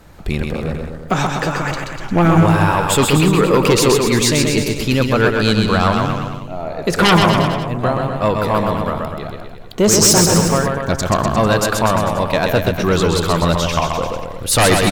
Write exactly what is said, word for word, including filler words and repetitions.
Peanut butter. Oh, God. Wow. Wow. So can you, okay, so you're saying it's peanut butter in brown? Uh, it's caramel. In brown? Oh, caramel in brown, yeah. This is something. That's caramel. Oh, that's caramel. Okay, I thought the drizzle was caramel. That's chocolate. Sorry.